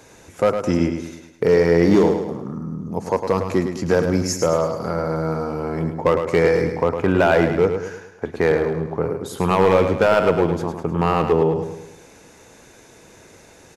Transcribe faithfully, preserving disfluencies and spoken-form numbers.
Infatti eh, io mh, ho fatto anche il chitarrista eh, in qualche, in qualche live, perché comunque suonavo la chitarra, poi mi sono fermato